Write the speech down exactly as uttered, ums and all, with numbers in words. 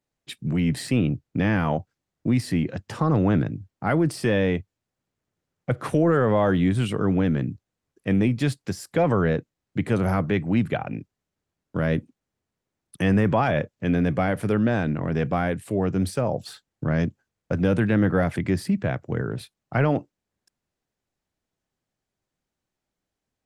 we've seen. Now we see a ton of women. I would say a quarter of our users are women, and they just discover it because of how big we've gotten, right? And they buy it, and then they buy it for their men, or they buy it for themselves, right? Another demographic is C PAP wearers. I don't,